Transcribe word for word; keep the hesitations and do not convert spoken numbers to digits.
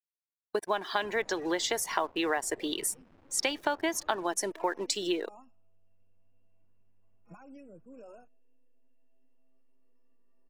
with one hundred delicious, healthy recipes. Stay focused on what's important to you.